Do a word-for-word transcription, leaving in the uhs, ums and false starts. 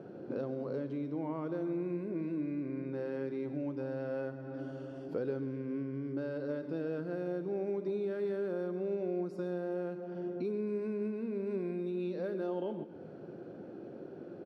أو أجد على النار هدى فلما أتاها نودي يا موسى إني أنا رب